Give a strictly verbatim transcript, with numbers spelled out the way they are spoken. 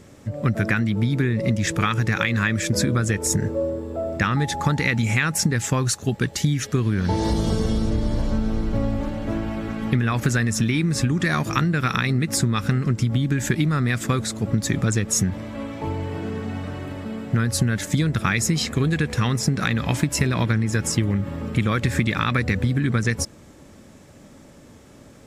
und begann die Bibel in die Sprache der Einheimischen zu übersetzen. Damit konnte er die Herzen der Volksgruppe tief berühren. Im Laufe seines Lebens lud er auch andere ein, mitzumachen und die Bibel für immer mehr Volksgruppen zu übersetzen. neunzehnhundertvierunddreißig gründete Townsend eine offizielle Organisation, die Leute für die Arbeit der Bibel übersetzt